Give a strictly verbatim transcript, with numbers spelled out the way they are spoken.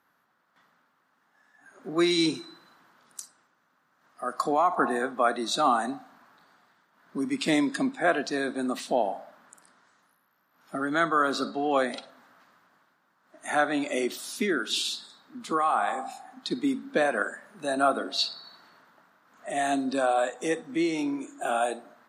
We are cooperative by design. We became competitive in the fall. I remember as a boy having a fierce drive to be better than others, and uh, it being uh,